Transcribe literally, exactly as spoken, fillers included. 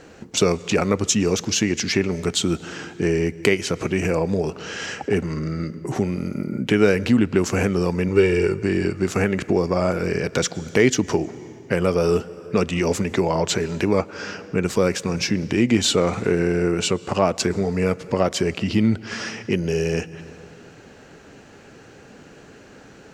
så de andre partier også kunne se, at Socialdemokratiet øh, gav sig på det her område. Øhm, hun, det, der angiveligt blev forhandlet om inde ved, ved, ved forhandlingsbordet, var, at der skulle en dato på allerede, når de offentliggjorde aftalen. Det var Mette Frederiksen øjensynligt ikke så, øh, så parat til. Hun var mere parat til at give hende en... Øh,